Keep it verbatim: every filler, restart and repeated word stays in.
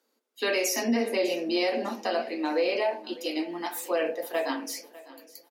Florecen desde el invierno hasta la primavera y tienen una fuerte fragancia.